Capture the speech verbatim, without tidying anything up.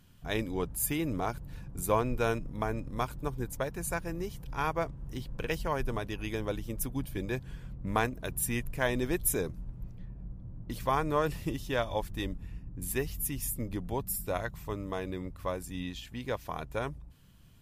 ein Uhr zehn macht, sondern man macht noch eine zweite Sache nicht, aber ich breche heute mal die Regeln, weil ich ihn zu gut finde. Man erzählt keine Witze. Ich war neulich ja auf dem sechzigsten Geburtstag von meinem quasi Schwiegervater